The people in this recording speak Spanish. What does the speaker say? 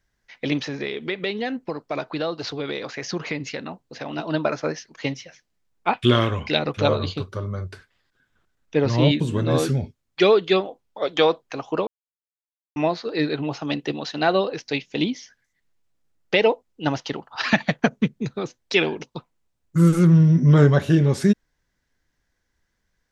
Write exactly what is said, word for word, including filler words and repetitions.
El I M S S es de, "Ve- vengan por, para cuidados de su bebé, o sea, es urgencia, ¿no? O sea, una, una embarazada es urgencias. Ah, Claro, claro, claro, claro, dije, totalmente. pero No, sí, pues no, buenísimo. yo, yo, yo te lo juro, hermoso, eh, hermosamente emocionado, estoy feliz, pero nada más quiero uno, nada más quiero uno. Mm, Me imagino, sí.